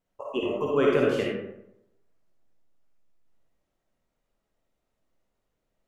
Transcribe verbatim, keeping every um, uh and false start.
会不会更甜？